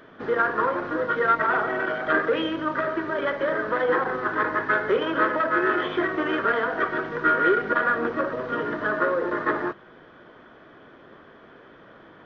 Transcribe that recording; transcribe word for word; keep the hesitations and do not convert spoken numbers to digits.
Ты любовь первая, ты любовь счастливая, жизнь нам не по пути с тобой.